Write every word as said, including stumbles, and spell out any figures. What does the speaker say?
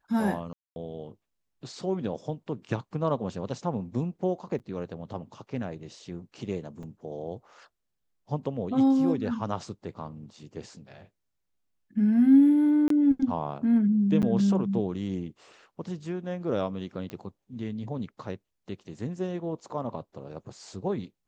はい、あのそういう意味では本当逆なのかもしれない。私多分文法を書けって言われても多分書けないですし、綺麗な文法を。本当もう勢いで話すって感じですね。うーん。はい。うん、でもおっしゃる通り、私じゅうねんぐらいアメリカにいて、こで日本に帰ってきて全然英語を使わなかったら、やっぱすごい